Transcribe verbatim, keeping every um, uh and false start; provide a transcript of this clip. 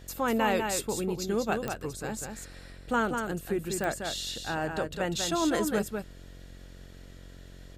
To find, to find out, out what we need what to know, know about, about this process, process plant, plant and food, and food research, research uh, Doctor Ben Shon is with... with